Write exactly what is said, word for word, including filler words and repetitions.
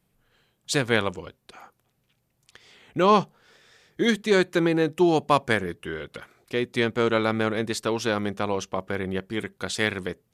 Se velvoittaa. No, yhtiöittäminen tuo paperityötä. Keittiön pöydällämme on entistä useammin talouspaperin ja pirkkaservettejä